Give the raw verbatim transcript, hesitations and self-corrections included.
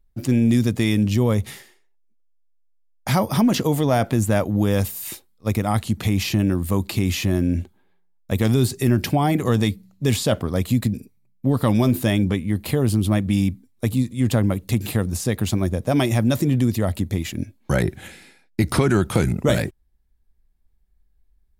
something new that they enjoy. How how much overlap is that with like an occupation or vocation? Like, are those intertwined, or are they they're separate? Like, you can work on one thing, but your charisms might be like you you're talking about taking care of the sick or something like that. That might have nothing to do with your occupation, right? It could or it couldn't, right? right?